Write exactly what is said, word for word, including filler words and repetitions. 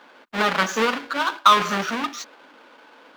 La recerca, els ajuts...